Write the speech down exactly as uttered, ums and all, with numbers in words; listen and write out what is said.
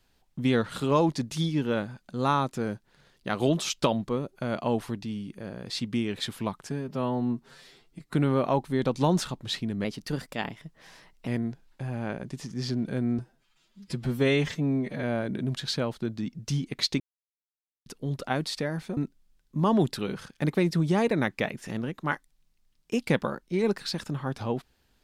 weer grote dieren laten ja, rondstampen uh, over die uh, Siberische vlakte, dan kunnen we ook weer dat landschap misschien een beetje terugkrijgen. En uh, dit, dit is een, een de beweging, uh, noemt zichzelf de de-extinction, het ontuitsterven, een mammoet terug. En ik weet niet hoe jij daarnaar kijkt, Hendrik, maar ik heb er eerlijk gezegd een hard hoofd.